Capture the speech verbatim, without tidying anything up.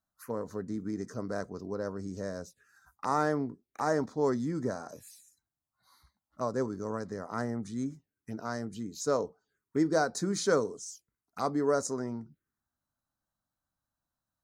for, for D B to come back with whatever he has. I'm I implore you guys. Oh, there we go, right there. I M G and I M G. So we've got two shows. I'll be wrestling